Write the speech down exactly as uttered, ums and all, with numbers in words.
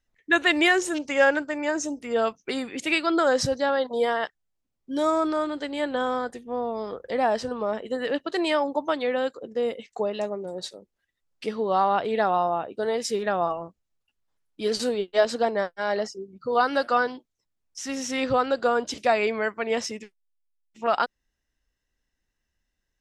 No tenían sentido, no tenían sentido. Y viste que cuando eso ya venía, no, no, no tenía nada, tipo, era eso nomás. Y de- después tenía un compañero de, de escuela cuando eso, que jugaba y grababa, y con él sí grababa. Y él subía a su canal así, jugando con, sí, sí, sí, jugando con Chica Gamer, ponía así, tipo,